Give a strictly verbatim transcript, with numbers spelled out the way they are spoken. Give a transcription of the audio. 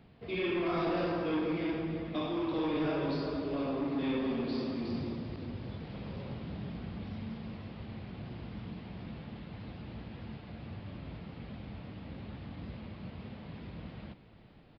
إلى المعاهدات الدولية. أقول قولي هذا واستغفر الله لكم ولكم ولسائر